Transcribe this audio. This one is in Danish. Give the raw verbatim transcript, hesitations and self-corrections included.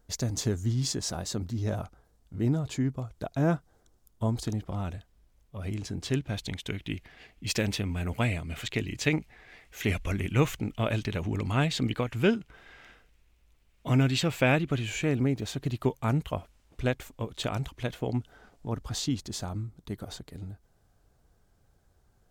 i stand til at vise sig som de her vindertyper, der er omstillingsparate og hele tiden tilpasningsdygtige, i stand til at manøvrere med forskellige ting, flere bolde i luften og alt det der hurlumhej, som vi godt ved. Og når de så er færdige på de sociale medier, så kan de gå andre platform, til andre platforme, hvor det er præcis det samme, det gør sig gældende.